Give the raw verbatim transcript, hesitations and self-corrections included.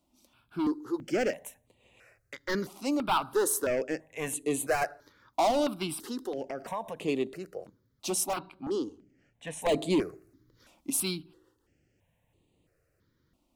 who, who get it. And the thing about this, though, is, is that all of these people are complicated people, just like me, just like you. You see,